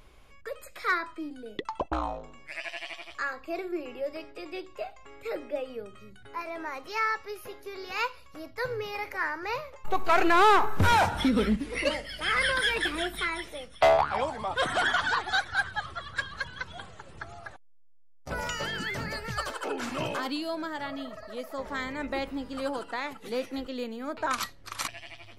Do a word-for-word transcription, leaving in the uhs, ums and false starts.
कुछ खा पी ले। आखिर वीडियो देखते देखते थक गई होगी। अरे माँ जी आप इसे क्यों ले आए? ये तो मेरा काम है। तो करना। काम हो गए ढाई साल से। अरे ओ महारानी, ये सोफा है ना बैठने के लिए होता है, लेटने के लिए नहीं होता।